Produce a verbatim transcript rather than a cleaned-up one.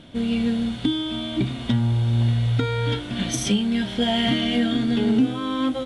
You, I've seen your flag on the marble.